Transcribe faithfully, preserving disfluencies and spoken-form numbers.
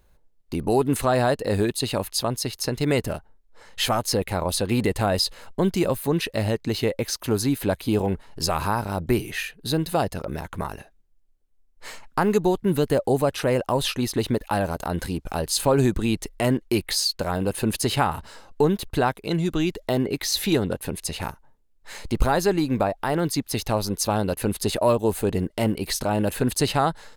Die Bodenfreiheit erhöht sich auf zwanzig Zentimeter. Schwarze Karosseriedetails und die auf Wunsch erhältliche Exklusivlackierung Sahara Beige sind weitere Merkmale. Angeboten wird der Overtrail ausschließlich mit Allradantrieb als Vollhybrid N X dreihundertfünfzig H und Plug-in-Hybrid N X vierhundertfünfzig H. Die Preise liegen bei einundsiebzigtausendzweihundertfünfzig Euro für den N X dreihundertfünfzig H